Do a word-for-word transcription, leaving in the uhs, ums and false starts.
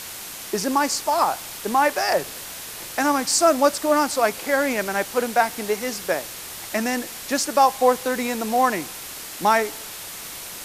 is in my spot, in my bed. And I'm like, son, what's going on? So I carry him and I put him back into his bed. And then just about four thirty in the morning, my